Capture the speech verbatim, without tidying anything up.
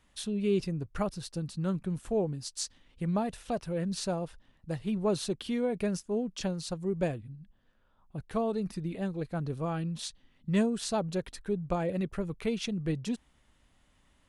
conciliating the Protestant nonconformists, he might flatter himself that he was secure against all chance of rebellion. According to the Anglican divines, no subject could by any provocation be just